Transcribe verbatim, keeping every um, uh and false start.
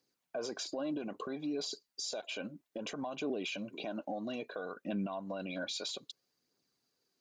As explained in a previous section, intermodulation can only occur in nonlinear systems.